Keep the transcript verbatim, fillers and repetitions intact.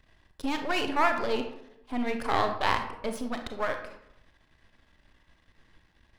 "Can't wait, hardly," Henry called back as he went to work.